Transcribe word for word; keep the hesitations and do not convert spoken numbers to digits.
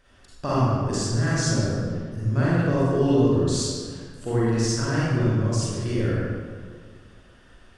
Ah, this master, and mine above all others, for it is I who am most here.